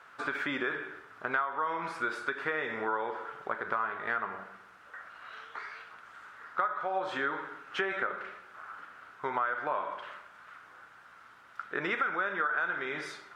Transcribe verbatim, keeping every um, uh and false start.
is defeated and now roams this decaying world like a dying animal. God calls you Jacob, whom I have loved. And even when your enemies